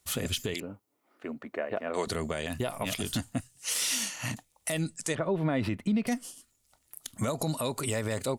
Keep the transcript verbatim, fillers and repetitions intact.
Of even spelen. Filmpje kijken, ja. Ja, dat hoort er ook bij, hè? Ja, absoluut. Ja. En tegenover mij zit Ineke. Welkom ook. Jij werkt ook